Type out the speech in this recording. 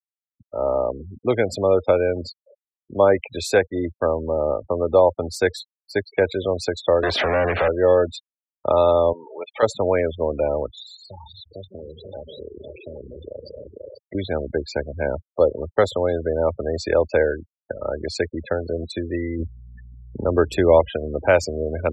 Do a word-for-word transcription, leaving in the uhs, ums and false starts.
Um, looking at some other tight ends, Mike Gesicki from uh, from the Dolphins, six six catches on six targets for ninety-five yards. Um, with Preston Williams going down, which Preston Williams is absolutely usually on the big second half. But with Preston Williams being out with an A C L tear, uh, Gesicki turns into the number two option in the passing game.